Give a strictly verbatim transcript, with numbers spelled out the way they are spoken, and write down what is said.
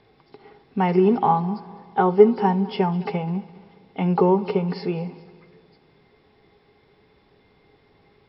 Mylene Ong, Elvin Tan Cheong Kheng, and Goh Keng Swee.